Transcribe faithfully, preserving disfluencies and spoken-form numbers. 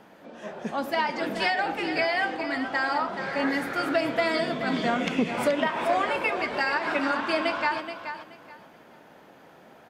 O sea, yo quiero que quede documentado que en estos veinte años de Panteón soy la única invitada que no tiene carne.